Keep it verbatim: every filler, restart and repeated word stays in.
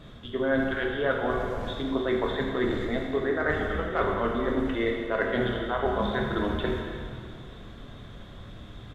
Y yo me aventuraría con un cinco o seis por ciento de crecimiento de la región de los lagos. No olvidemos que la región de los lagos concentra un ochenta por ciento